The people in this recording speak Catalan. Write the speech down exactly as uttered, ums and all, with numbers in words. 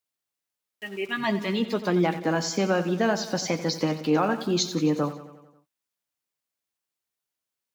També va mantenir tot al llarg de la seva vida les facetes d'arqueòleg i historiador.